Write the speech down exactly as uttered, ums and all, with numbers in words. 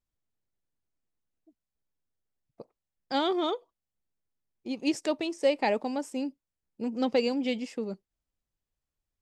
Aham. E isso que eu pensei, cara. Como assim? Não, não peguei um dia de chuva.